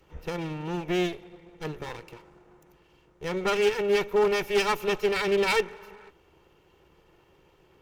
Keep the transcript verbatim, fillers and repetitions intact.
تم بالبركة. ينبغي أن يكون في غفلة عن العد